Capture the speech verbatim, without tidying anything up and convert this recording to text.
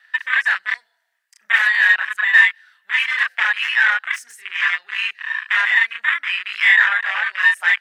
For example, Brian uh, my husband and I, we did a funny uh, Christmas video. We uh, had a newborn baby, and our daughter was like